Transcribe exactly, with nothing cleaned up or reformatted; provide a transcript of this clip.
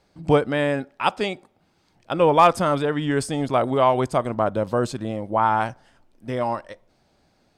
But, man, I think I know a lot of times every year it seems like we're always talking about diversity and why they aren't